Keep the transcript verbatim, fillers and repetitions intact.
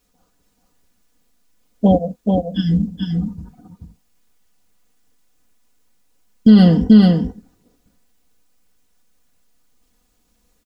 어, 어, 음, 음, 음, 음.